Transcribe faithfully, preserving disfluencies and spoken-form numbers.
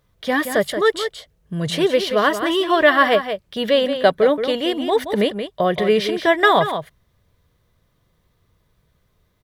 क्या सचमुच? मुझे विश्वास नहीं हो रहा है कि वे इन कपड़ों के लिए मुफ्त में ऑल्टरेशन करना ऑफ